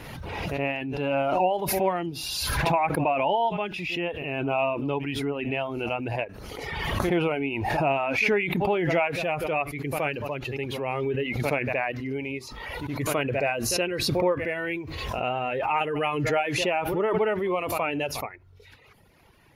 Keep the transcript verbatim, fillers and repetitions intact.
And uh, all the forums talk about a whole bunch of shit, and uh, nobody's really nailing it on the head. Here's what I mean. Uh, sure, you can pull your drive shaft off. You can find a bunch of things wrong with it. You can find bad unis. You can find a bad center support bearing, uh, out of round drive shaft, whatever, whatever you want to find, that's fine.